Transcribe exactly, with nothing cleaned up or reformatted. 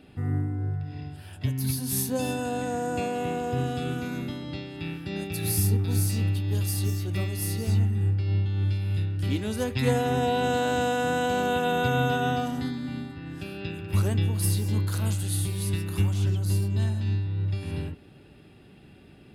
À tout ce ça, à tous ces possibles qui persistent dans le ciel, qui nous accablent, nous prennent pour cible, nous crachent dessus, ça crache à nos semelles.